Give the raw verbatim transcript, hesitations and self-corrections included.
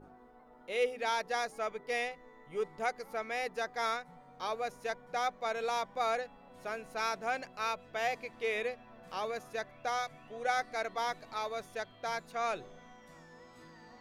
एहि राजासबकेँ युद्धक समय जकाँ आवश्यकता पड़लापर संसाधन आ पैक केर आवश्यकता पूरा करबाक आवश्यकता छल।